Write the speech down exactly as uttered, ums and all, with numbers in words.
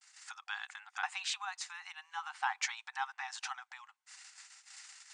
for the birds in the factory? I think she worked for in another factory, but now the bears are trying to build a